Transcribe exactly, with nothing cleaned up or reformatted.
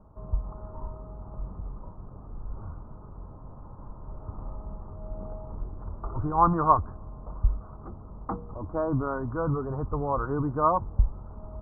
Okay, arm your hook. Okay, very good. We're going to hit the water. Here we go.